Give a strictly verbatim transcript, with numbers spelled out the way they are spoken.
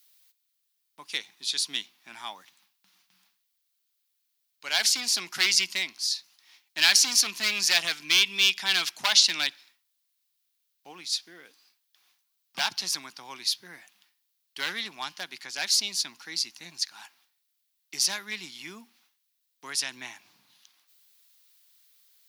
Okay, it's just me and Howard. But I've seen some crazy things. And I've seen some things that have made me kind of question, like, Holy Spirit. Baptism with the Holy Spirit. Do I really want that? Because I've seen some crazy things, God. Is that really you? Or is that man?